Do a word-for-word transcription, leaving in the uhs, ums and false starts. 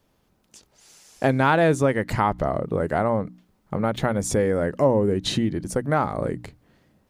And not as like a cop out. Like I don't, I'm not trying to say like, oh, they cheated. It's like, nah, like